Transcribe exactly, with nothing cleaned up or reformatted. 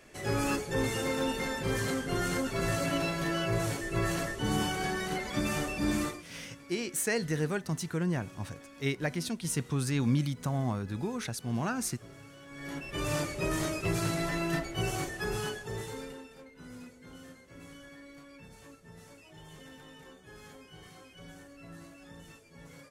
Et celle des révoltes anticoloniales, en fait. Et la question qui s'est posée aux militants de gauche à ce moment-là, c'est...